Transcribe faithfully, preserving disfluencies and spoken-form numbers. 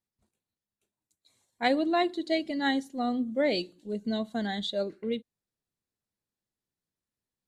I would like to take a nice long break with no financial rep-